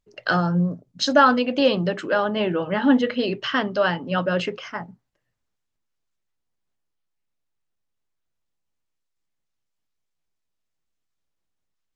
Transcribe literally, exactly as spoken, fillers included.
嗯，知道那个电影的主要内容，然后你就可以判断你要不要去看。